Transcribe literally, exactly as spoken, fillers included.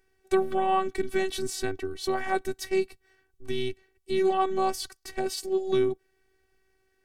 the wrong convention center. So I had to take the Elon Musk Tesla loop